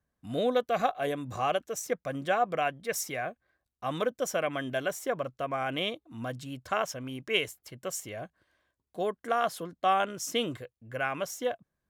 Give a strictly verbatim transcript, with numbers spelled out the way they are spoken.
मूलतः अयं भारतस्य पञ्जाब् राज्यस्य अमृतसरमण्डलस्य वर्तमाने मजीथासमीपे स्थितस्य कोट्ला सुल्तान् सिङ्घ् ग्रामस्य